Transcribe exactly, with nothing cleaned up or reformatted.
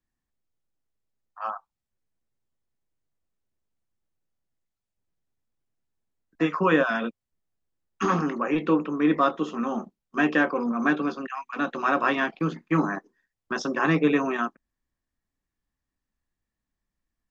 हाँ, देखो यार, वही तो, तुम मेरी बात तो सुनो। मैं क्या करूंगा, मैं तुम्हें समझाऊंगा ना, तुम्हारा भाई यहाँ क्यों क्यों है, मैं समझाने के लिए हूँ यहाँ पे।